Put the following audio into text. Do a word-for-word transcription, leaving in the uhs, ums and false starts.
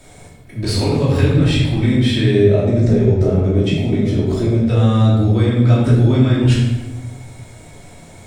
בסופו של דבר חלק מהשיקולים שעדי מתאר אותם, באמת שיקולים שלוקחים את הגורם, גם את הגורם האנושי.